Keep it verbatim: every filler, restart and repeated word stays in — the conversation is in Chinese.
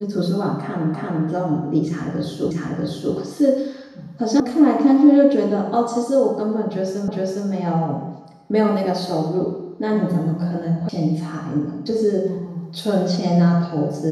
图书馆看看这种理财的书，理财的书，可是好像看来看去就觉得，哦，其实我根本就是就是没有没有那个收入，那你怎么可能会钱财呢？就是存钱啊，投资